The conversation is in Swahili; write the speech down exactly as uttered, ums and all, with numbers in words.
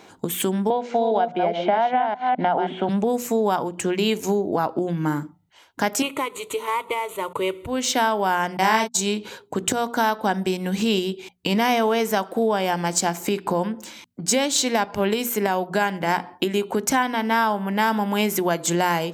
usumbufu wa biashara na usumbufu wa utulivu wa umma. Katika jitihada za kuepusha waandaaji kutoka kwa mbinu hii inayoweza kuwa ya machafiko, jeshi la polisi la Uganda ilikutana nao mnamo mwezi wa Julai